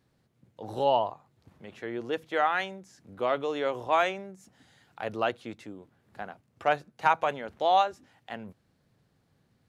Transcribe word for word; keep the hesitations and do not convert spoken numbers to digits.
Gha. Make sure you lift your eyes, gargle your ghains. I'd like you to kind of press, tap on your thaws and